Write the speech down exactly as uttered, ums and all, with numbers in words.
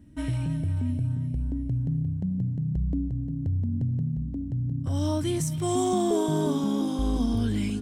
All these falling